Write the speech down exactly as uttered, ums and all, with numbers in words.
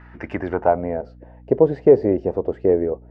Δυτική της Βρετανίας. Και πόση σχέση είχε αυτό το σχέδιο